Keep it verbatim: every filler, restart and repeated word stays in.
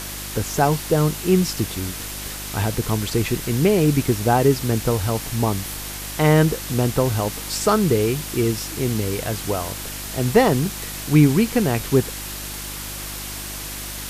the Southdown Institute. I had the conversation in May because that is Mental Health Month, and Mental Health Sunday is in May as well. And then we reconnect with